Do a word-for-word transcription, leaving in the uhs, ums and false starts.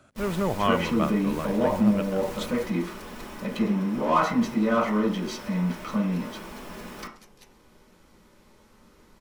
There was no harm about the light. A lot more effective at getting right into the outer edges and cleaning it.